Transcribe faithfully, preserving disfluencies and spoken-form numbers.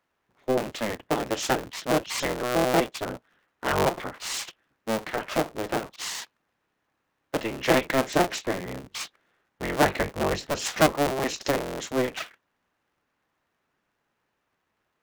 haunted by the sense that sooner or later our past will catch up with us. But in Jacob's experience, we recognize the struggle with things which